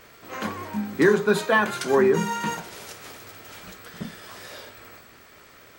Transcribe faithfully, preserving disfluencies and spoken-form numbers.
Here's the stats for you.